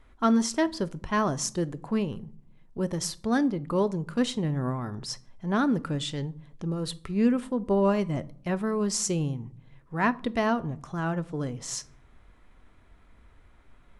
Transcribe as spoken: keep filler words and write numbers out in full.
On the steps of the palace stood the queen, with a splendid golden cushion in her arms, and on the cushion the most beautiful boy that ever was seen, wrapped about in a cloud of lace.